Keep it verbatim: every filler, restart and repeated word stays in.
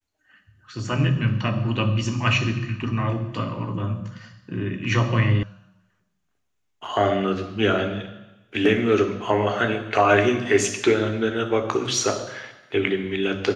Yoksa zannetmiyorum tabii burada bizim aşiret kültürünü alıp da oradan e, Japonya'ya. Anladım yani, bilemiyorum ama hani tarihin eski dönemlerine bakılırsa, ne bileyim milattan